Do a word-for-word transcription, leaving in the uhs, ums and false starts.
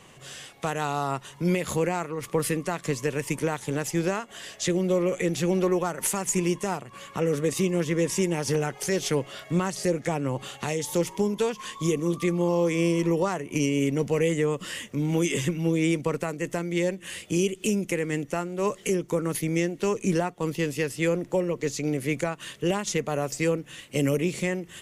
para mejorar los porcentajes de reciclaje en la ciudad. Segundo, en segundo lugar, facilitar a los vecinos y vecinas el acceso más cercano a estos puntos. Y en último lugar, y no por ello muy, muy importante también, ir incrementando el conocimiento y la concienciación con lo que significa la separación en origen